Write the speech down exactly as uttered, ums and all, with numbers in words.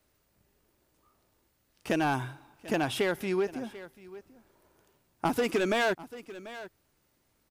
Can I, can I share a few with you? I think in America, I think in America,